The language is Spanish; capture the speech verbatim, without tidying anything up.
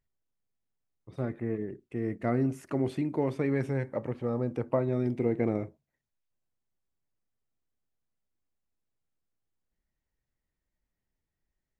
O sea, que, que caben como cinco o seis veces aproximadamente España dentro de Canadá.